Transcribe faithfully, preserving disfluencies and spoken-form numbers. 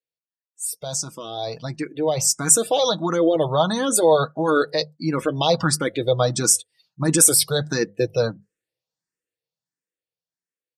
specify, like, do, do I specify like what I want to run as, or, or, you know, from my perspective, am I just, am I just a script that, that the,